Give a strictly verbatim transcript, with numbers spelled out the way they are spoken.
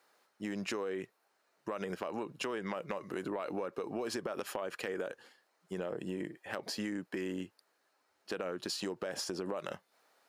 you enjoy running the five? Well, joy might not be the right word, but what is it about the five K that, you know, you helps you be, I don't know, just your best as a runner?